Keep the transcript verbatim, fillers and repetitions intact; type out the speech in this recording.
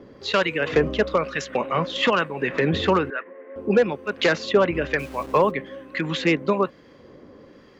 sur Aligre F M quatre-vingt-treize point un, sur la bande F M, sur le D A B, ou même en podcast sur aligre f m point org, que vous soyez dans votre